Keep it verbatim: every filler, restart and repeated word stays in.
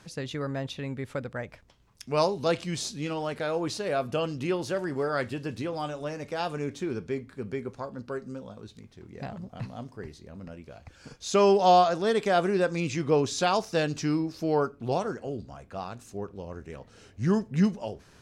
as you were mentioning before the break? Well, like you, you know, like I always say, I've done deals everywhere. I did the deal on Atlantic Avenue too, the big, the big apartment right in the middle. That was me too. Yeah, oh. I'm, I'm crazy. I'm a nutty guy. So uh, Atlantic Avenue, that means you go south then to Fort Lauderdale. Oh my God, Fort Lauderdale. You, you, oh,